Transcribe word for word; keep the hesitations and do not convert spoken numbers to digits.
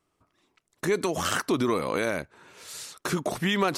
그게 또 확 또 늘어요. 예. 그 고비만